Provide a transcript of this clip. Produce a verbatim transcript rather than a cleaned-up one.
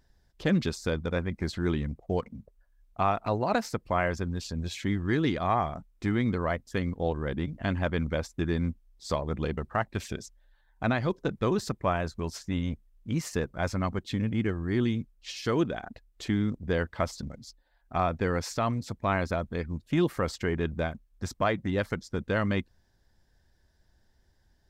Ken just said that I think is really important. Uh, a lot of suppliers in this industry really are doing the right thing already and have invested in solid labor practices. And I hope that those suppliers will see E S I P as an opportunity to really show that to their customers. Uh, there are some suppliers out there who feel frustrated that despite the efforts that they're making